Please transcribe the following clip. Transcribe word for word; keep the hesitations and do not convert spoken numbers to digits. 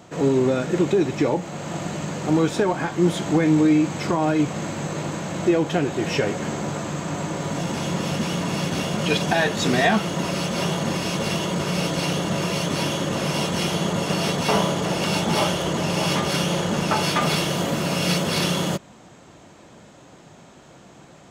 It'll, uh, it'll do the job, and we'll see what happens when we try the alternative shape. Just add some air.